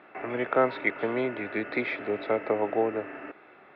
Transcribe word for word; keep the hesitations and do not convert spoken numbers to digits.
американские комедии две тысячи двадцатого года